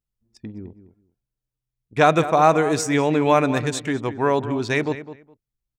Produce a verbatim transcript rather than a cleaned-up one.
to you. God the Father is the only one in the history of the world who is able